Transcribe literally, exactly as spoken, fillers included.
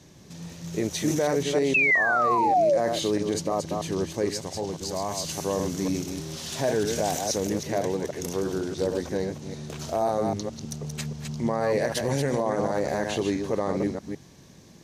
In too bad a shape, I actually just opted to replace the whole exhaust from the headers back, so new catalytic converters, everything. Um, my ex-brother-in-law and I actually put on new